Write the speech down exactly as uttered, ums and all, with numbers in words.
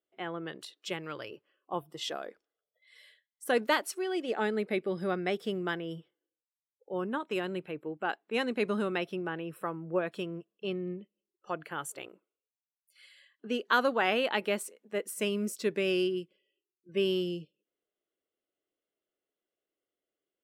element generally of the show. So that's really the only people who are making money, or not the only people, but the only people who are making money from working in podcasting. The other way, I guess, that seems to be the